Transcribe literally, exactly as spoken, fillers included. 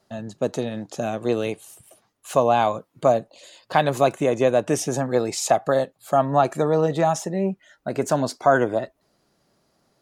and but didn't uh, really f- full out. But kind of like the idea that this isn't really separate from like the religiosity, like it's almost part of it.